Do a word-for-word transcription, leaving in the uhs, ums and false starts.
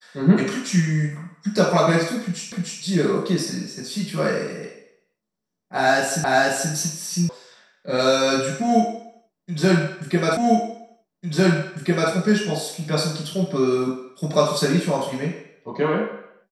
Et Mmh. plus tu plus apprends à connaître et tout, plus tu plus tu te dis: «Heu, OK, c'est cette fille, tu vois, elle ah c'est ah c'est c'est c'est une» heu, du coup, déjà vu qu'elle m'a déjà vu qu'elle m'a trompé, je pense qu'une personne qui trompe, heu, «trompera toute sa vie», tu vois, entre guillemets. OK, ouais.